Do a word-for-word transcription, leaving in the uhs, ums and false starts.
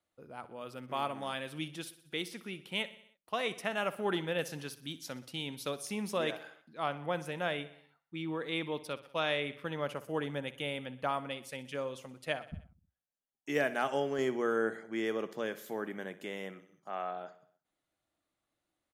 that was. And bottom line is we just basically can't play ten out of forty minutes and just beat some team. So it seems like yeah. on Wednesday night, we were able to play pretty much a forty-minute game and dominate Saint Joe's from the tip. Yeah, not only were we able to play a forty-minute game, uh,